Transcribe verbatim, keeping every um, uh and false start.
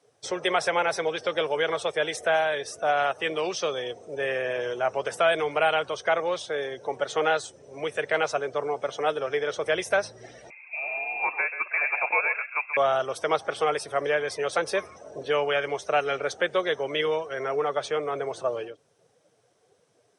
Las últimas semanas hemos visto que el gobierno socialista está haciendo uso de, de la potestad de nombrar altos cargos eh, con personas muy cercanas al entorno personal de los líderes socialistas. A los temas personales y familiares del señor Sánchez, yo voy a demostrarle el respeto que conmigo en alguna ocasión no han demostrado ellos.